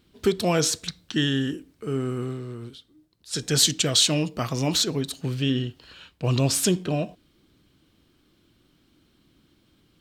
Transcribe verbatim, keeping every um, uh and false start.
Peut-on expliquer euh, cette situation, par exemple, se retrouver pendant cinq ans